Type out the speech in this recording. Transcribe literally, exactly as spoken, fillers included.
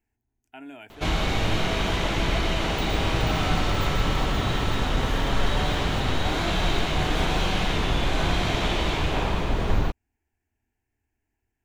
I don't know. I feel like